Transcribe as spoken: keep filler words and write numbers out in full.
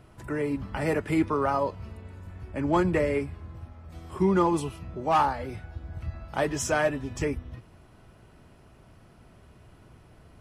grade, I had a paper route, and one day, who knows why, I decided to take